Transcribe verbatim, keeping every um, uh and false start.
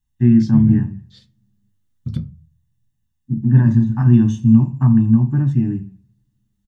Sí, también. Gracias a Dios, no, a mí no, pero sí he visto.